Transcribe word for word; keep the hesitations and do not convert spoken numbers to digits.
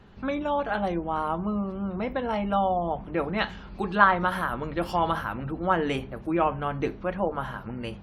ไม่รอดอะไรวะมึงไม่เป็นไรหรอกเดี๋ยวเนี่ยกูไลน์มาหามึงจะคอมาหามึงทุกวันเลยเดี๋ยวกูยอมนอนดึกเพื่อโทรมาหามึงเลย